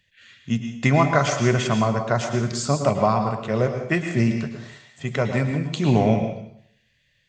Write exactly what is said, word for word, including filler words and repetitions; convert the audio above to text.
E tem uma cachoeira chamada Cachoeira de Santa Bárbara, que ela é perfeita, fica dentro de um quilombo.